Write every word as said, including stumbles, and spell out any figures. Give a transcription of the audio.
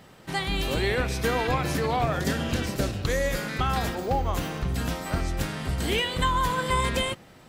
Well, you're still what you are. You're just a big mouth woman. That's... You know